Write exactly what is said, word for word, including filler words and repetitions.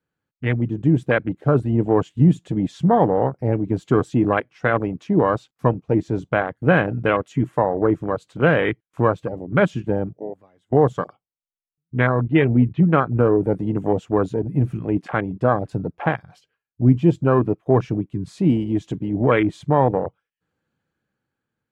And we deduce that because the universe used to be smaller, and we can still see light traveling to us from places back then that are too far away from us today for us to ever message them, or vice versa. Now again, we do not know that the universe was an infinitely tiny dot in the past. We just know the portion we can see used to be way smaller.